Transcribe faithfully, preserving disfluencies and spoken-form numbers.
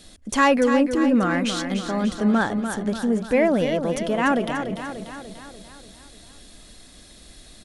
The tiger, tiger went through the marsh and, marsh and fell into the mud, mud so that he was barely able to get out again.